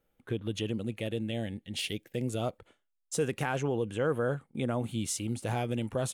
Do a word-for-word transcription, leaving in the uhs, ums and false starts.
could legitimately get in there and, and shake things up. To the casual observer, you know, he seems to have an impressive